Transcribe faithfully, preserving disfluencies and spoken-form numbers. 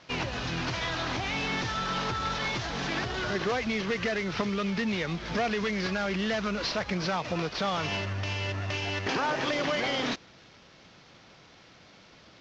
The great news we're getting from Londinium, Bradley Wiggins is now eleven seconds up on the time. Bradley Wiggins!